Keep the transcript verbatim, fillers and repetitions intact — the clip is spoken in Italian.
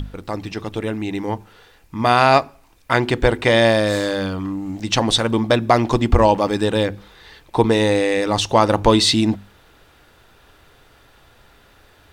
per tanti giocatori al minimo, ma anche perché diciamo sarebbe un bel banco di prova vedere come la squadra poi si